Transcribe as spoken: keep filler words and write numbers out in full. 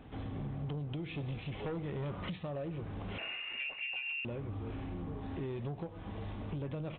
dont deux chez Dixie Frog et plus un live. live. Et donc, la dernière